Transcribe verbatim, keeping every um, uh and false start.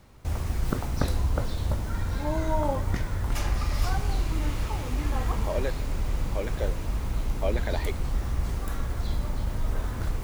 هقول لك هقول لك هقول لك على حاجه.